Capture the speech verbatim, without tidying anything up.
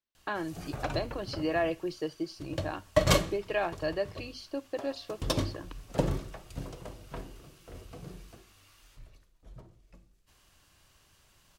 Anzi, a ben considerare questa stessa unità, perpetrata da Cristo per la sua Chiesa.